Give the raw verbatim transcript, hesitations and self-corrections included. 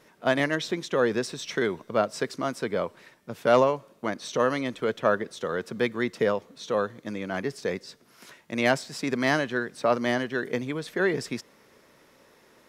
An interesting story, this is true, about six months ago, a fellow went storming into a Target store. It's a big retail store in the United States. And he asked to see the manager, saw the manager, and he was furious. He